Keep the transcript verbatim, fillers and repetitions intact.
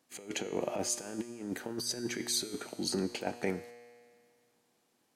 Photo are standing in concentric circles and clapping.